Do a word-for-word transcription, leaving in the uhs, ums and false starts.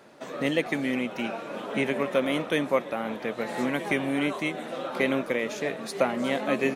Nelle community il reclutamento è importante perché una community che non cresce stagna ed è